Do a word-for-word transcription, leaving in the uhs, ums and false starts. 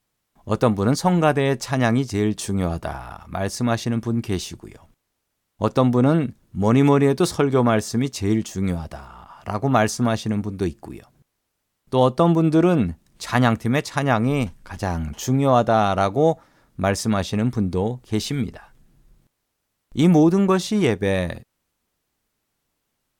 어떤 분은 성가대의 찬양이 제일 중요하다 말씀하시는 분 계시고요. 어떤 분은 뭐니 뭐니 해도 설교 말씀이 제일 중요하다라고 말씀하시는 분도 있고요. 또 어떤 분들은 찬양팀의 찬양이 가장 중요하다라고 말씀하시는 분도 계십니다. 이 모든 것이 예배,